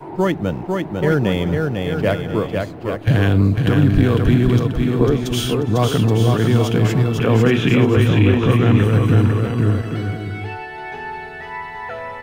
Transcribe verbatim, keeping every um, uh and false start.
Breitman, Breitman, air name, air name, Jack Brooks, Jack Brooks. And W P O P was the first rock and roll radio station. Del Racy was the program director.